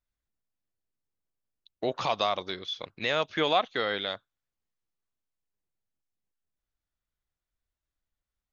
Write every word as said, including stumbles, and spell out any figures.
O kadar diyorsun. Ne yapıyorlar ki öyle?